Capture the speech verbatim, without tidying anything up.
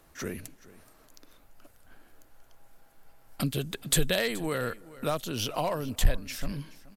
And to, today we're, that is our intention